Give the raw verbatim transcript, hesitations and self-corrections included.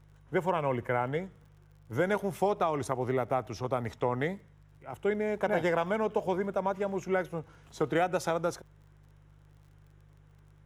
Δεν φοράνε όλοι κράνη. Δεν έχουν φώτα όλοι στα ποδήλατά τους όταν νυχτώνει. Αυτό είναι καταγεγραμμένο, ναι. Το έχω δει με τα μάτια μου τουλάχιστον στο τριάντα με σαράντα τοις εκατό.